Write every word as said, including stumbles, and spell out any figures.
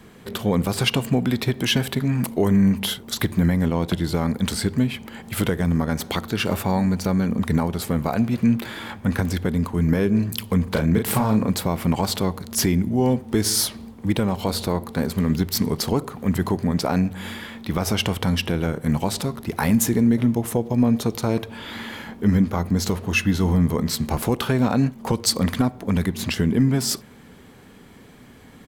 Elektro- und Wasserstoffmobilität beschäftigen und es gibt eine Menge Leute, die sagen, interessiert mich. Ich würde da gerne mal ganz praktische Erfahrungen mit sammeln und genau das wollen wir anbieten. Man kann sich bei den Grünen melden und dann mitfahren und zwar von Rostock zehn Uhr bis wieder nach Rostock, dann ist man um siebzehn Uhr zurück und wir gucken uns an die Wasserstofftankstelle in Rostock, die einzige in Mecklenburg-Vorpommern zurzeit. Im Windpark Mistorf-Groß-Schwiesow holen wir uns ein paar Vorträge an, kurz und knapp und da gibt es einen schönen Imbiss.